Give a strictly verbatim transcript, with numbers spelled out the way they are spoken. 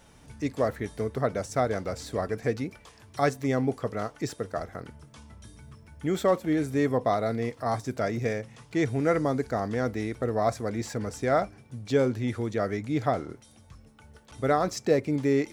ਇੱਕ ਵਾਰ ਫਿਰ ਤੋਂ ਤੁਹਾਡਾ ਸਾਰਿਆਂ ਦਾ ਸਵਾਗਤ ਹੈ ਜੀ। ਅੱਜ ਦੀਆਂ ਮੁੱਖ ਖਬਰਾਂ ਇਸ ਪ੍ਰਕਾਰ ਹਨ। ਨਿਊ ਸਾਊਥ ਵੇਲਜ਼ ਦੇ ਵਪਾਰਾਂ ਨੇ ਆਸ ਜਤਾਈ ਹੈ ਕਿ ਹੁਨਰਮੰਦ ਕਾਮਿਆਂ ਦੇ ਪ੍ਰਵਾਸ ਵਾਲੀ ਸਮੱਸਿਆ ਜਲਦ ਹੀ ਹੋ ਜਾਵੇਗੀ ਹੱਲ। ਬ੍ਰਾਂਚ ਸਟੈਕਿੰਗ ਦੇ